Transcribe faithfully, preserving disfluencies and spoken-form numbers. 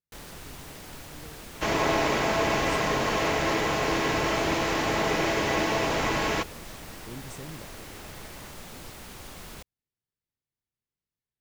In December.